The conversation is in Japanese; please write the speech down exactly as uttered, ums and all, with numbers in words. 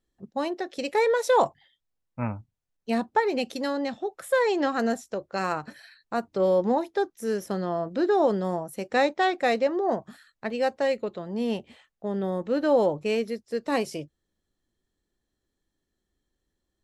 ポイント切り替えましょう。うん。やっぱりね、昨日ね、北斎の話とか、あともう一つ、その武道の世界大会でもありがたいことに、この武道芸術大使